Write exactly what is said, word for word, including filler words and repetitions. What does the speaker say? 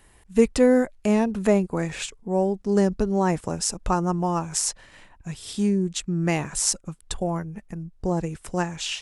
Victor and Vanquished rolled limp and lifeless upon the moss, a huge mass of torn and bloody flesh.